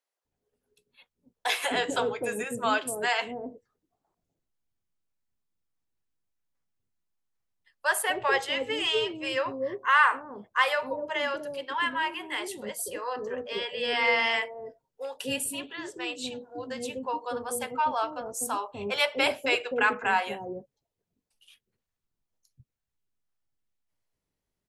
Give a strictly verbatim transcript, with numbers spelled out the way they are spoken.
São muitos esmaltes, né? Você pode vir, viu? Ah, aí eu comprei outro que não é magnético. Esse outro, ele é um que simplesmente muda de cor quando você coloca no sol. Ele é perfeito pra praia.